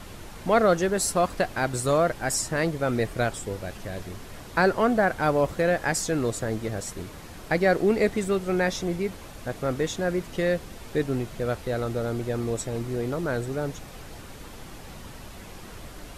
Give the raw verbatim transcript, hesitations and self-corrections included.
ما راجع به ساخت ابزار از سنگ و مفرق صحبت کردیم. الان در اواخر عصر نوسنگی هستیم. اگر اون اپیزود رو نشنیدید حتما بشنوید که بدونید که وقتی الان دارم میگم نوسنگی و اینا منظورم